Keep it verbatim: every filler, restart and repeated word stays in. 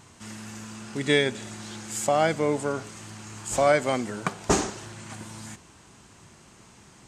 We did five over, five under.